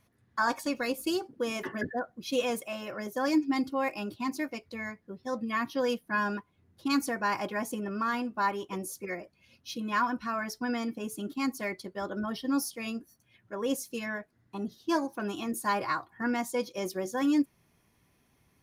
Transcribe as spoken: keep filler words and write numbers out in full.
Alexi Bracey, with she is a resilient mentor and cancer victor who healed naturally from cancer by addressing the mind, body, and spirit. She now empowers women facing cancer to build emotional strength, release fear, and heal from the inside out. Her message is resilience